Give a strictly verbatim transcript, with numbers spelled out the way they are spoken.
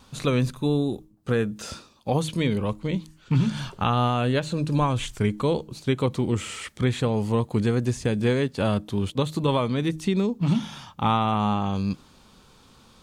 v Slovensku pred ôsmimi rokmi. Mm-hmm. A ja som tu mal striko. Striko tu už prišiel v roku deväťdesiatdeväť a tu už dostudoval medicínu. Mm-hmm. A